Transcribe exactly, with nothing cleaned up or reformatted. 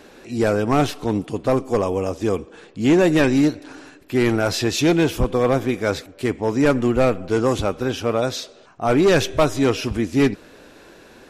y además con total colaboración. Y he de añadir que en las sesiones fotográficas, que podían durar de dos a tres horas, había espacio suficiente